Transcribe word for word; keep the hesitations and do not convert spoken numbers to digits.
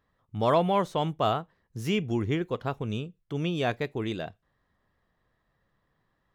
মৰমৰ চম্পা যি বুঢ়ীৰ কথা শুনি তুমি ইয়াকে কৰিলা